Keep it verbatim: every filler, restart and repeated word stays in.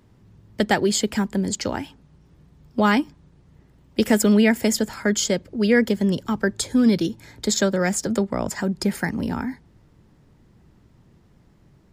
but that we should count them as joy. Why? Because when we are faced with hardship, we are given the opportunity to show the rest of the world how different we are.